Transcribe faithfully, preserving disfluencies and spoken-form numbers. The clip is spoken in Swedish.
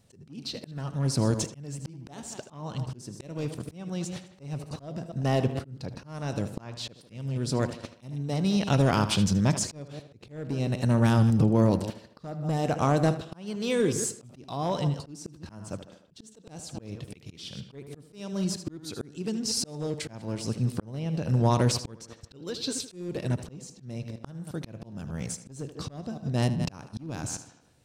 The beach at Mountain Resorts and is the best all-inclusive getaway for families. They have Club Med Punta Cana, their flagship family resort, and many other options in Mexico, the Caribbean, and around the world. Club Med are the pioneers of the all-inclusive concept, which is the best way to vacation. Great for families, groups, or even solo travelers looking for land and water sports, delicious food, and a place to make unforgettable memories. Visit club med dot U S